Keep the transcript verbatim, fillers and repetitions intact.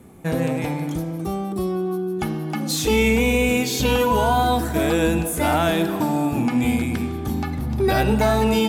其实我很在乎你，难道你